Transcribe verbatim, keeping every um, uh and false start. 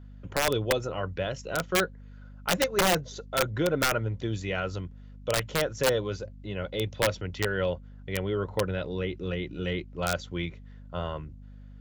It probably wasn't our best effort. I think we had a good amount of enthusiasm, but I can't say it was, you know, A-plus material. Again, we were recording that late, late, late last week. Um,